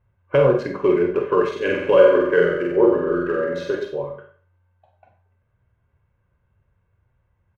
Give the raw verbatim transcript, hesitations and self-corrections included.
Highlights included the first in-flight repair of the orbiter during spacewalk.